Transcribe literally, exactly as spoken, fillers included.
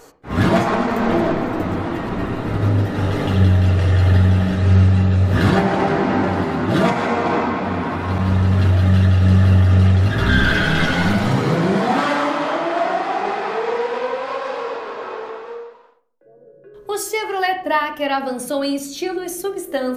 O Chevrolet Tracker avançou em estilo e substância